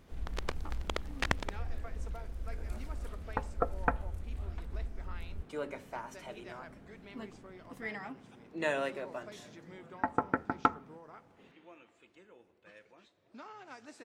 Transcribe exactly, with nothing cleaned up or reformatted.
No, but it's about, like, you must have a place or, or people that you've left behind. Do like a fast, heavy knock. Good memories like for you, three in a row? No, like a bunch. Places you've moved on from, places you were brought up. You want to forget all the bad ones? No, no, listen,